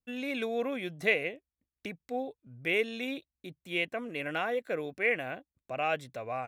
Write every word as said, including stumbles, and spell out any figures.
पोल्लिलूरुयुद्धे टिप्पु बेय् ल्ली इत्येतं निर्णायकरूपेण पराजितवान्।